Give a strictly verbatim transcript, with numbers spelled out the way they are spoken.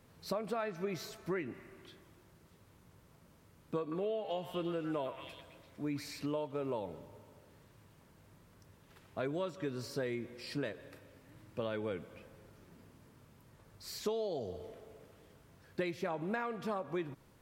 Sometimes we sprint, but more often than not, we slog along. I was going to say schlep, but I won't. Soar. They shall mount up with